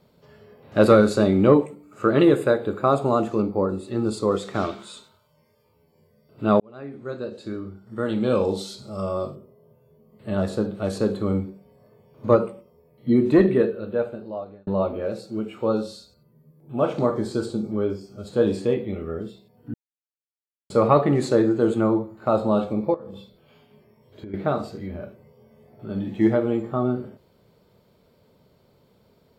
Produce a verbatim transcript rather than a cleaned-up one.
As I was saying, note for any effect of cosmological importance in the source counts. Now, when I read that to Bernie Mills, uh, and I said, I said to him, but you did get a definite log n, log s, which was much more consistent with a steady state universe. So how can you say that there's no cosmological importance to the counts that you have? And do you have any comment?